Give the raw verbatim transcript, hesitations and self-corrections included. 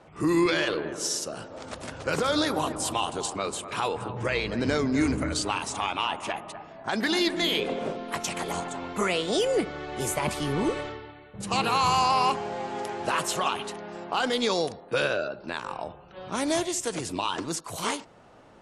Who else? There's only one smartest, most powerful brain in the known universe last time I checked. And believe me, I check a lot. Brain? Is that you? Ta-da! That's right. I'm in your bird now. I noticed that his mind was quite